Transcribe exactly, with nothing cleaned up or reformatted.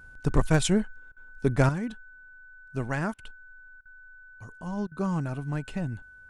The professor, the guide, the raft are all gone out of my ken.